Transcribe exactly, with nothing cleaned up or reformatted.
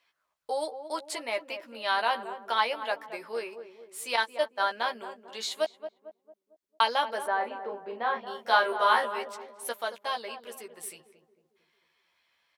ਉਹ ਉੱਚ ਨੈਤਿਕ ਮਿਆਰਾਂ ਨੂੰ ਕਾਇਮ ਰੱਖਦੇ ਹੋਏ ਸਿਆਸਤਦਾਨਾਂ ਨੂੰ ਰਿਸ਼ਵਤ ਕਾਲਾਬਾਜ਼ਾਰੀ ਤੋਂ ਬਿਨਾਂ ਹੀ ਕਾਰੋਬਾਰ ਵਿੱਚ ਸਫ਼ਲਤਾ ਲਈ ਪ੍ਰਸਿੱਧ ਸੀ।